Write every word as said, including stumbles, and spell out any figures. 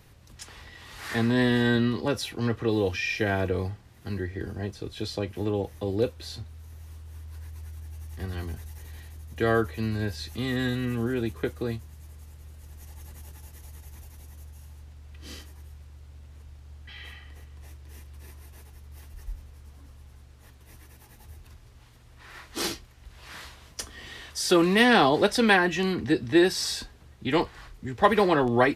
And then let's, I'm gonna put a little shadow under here, right? So it's just like a little ellipse. And I'm gonna darken this in really quickly. So now let's imagine that this, you don't, you probably don't want to right